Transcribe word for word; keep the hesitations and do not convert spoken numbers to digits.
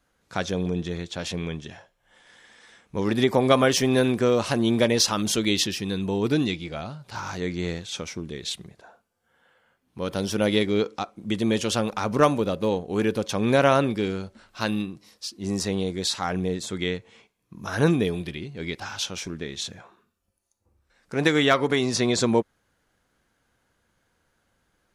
가정 문제, 자식 문제, 뭐 우리들이 공감할 수 있는 그 한 인간의 삶 속에 있을 수 있는 모든 얘기가 다 여기에 서술되어 있습니다. 뭐 단순하게 그 믿음의 조상 아브람보다도 오히려 더 적나라한 그 한 인생의 그 삶의 속에 많은 내용들이 여기에 다 서술되어 있어요. 그런데 그 야곱의 인생에서 뭐